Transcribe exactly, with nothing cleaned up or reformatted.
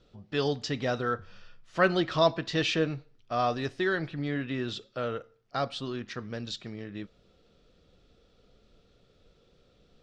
build together friendly competition. Uh, the Ethereum community is an absolutely tremendous community.